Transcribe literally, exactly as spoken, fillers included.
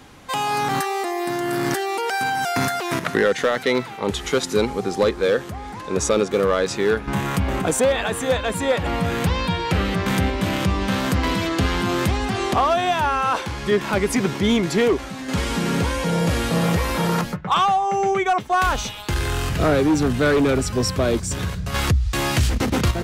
We are tracking onto Tristan with his light there, and the sun is going to rise here. I see it, I see it, I see it! Oh yeah! Dude, I can see the beam too. Oh, we got a flash! Alright, these are very noticeable spikes.